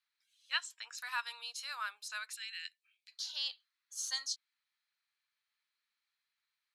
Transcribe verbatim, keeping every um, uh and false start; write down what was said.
Yes, thanks for having me too. I'm so excited. Kate, since